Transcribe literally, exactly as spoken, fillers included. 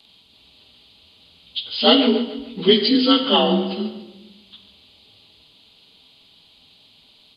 Салют, выйти из аккаунта.